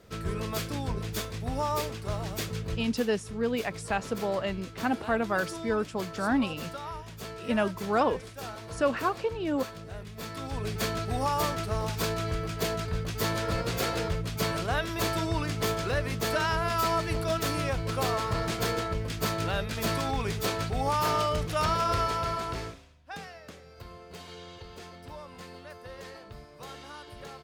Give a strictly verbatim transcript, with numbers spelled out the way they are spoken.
into this really accessible and kind of part of our spiritual journey, you know, growth. So how can you